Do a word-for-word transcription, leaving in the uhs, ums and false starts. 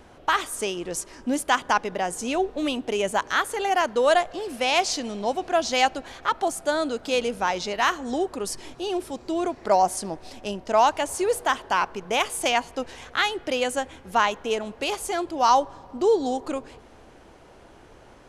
Parceiros. No Startup Brasil, uma empresa aceleradora investe no novo projeto, apostando que ele vai gerar lucros em um futuro próximo. Em troca, se o startup der certo, a empresa vai ter um percentual do lucro